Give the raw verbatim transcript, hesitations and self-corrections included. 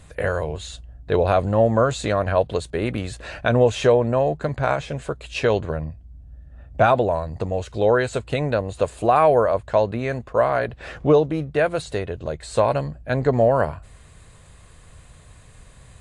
arrows. They will have no mercy on helpless babies and will show no compassion for children. Babylon, the most glorious of kingdoms, the flower of Chaldean pride, will be devastated like Sodom and Gomorrah.